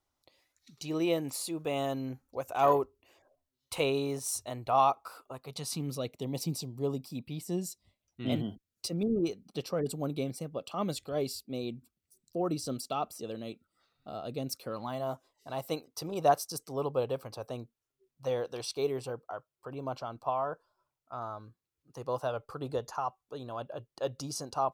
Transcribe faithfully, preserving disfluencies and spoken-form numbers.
Delia and Subban without Taze and Doc, like it just seems like they're missing some really key pieces. Mm-hmm. And to me, Detroit is one game sample. But Thomas Greiss made forty some stops the other night uh, against Carolina, and I think to me that's just a little bit of difference. I think their their skaters are, are pretty much on par. Um, they both have a pretty good top, you know, a, a, a decent top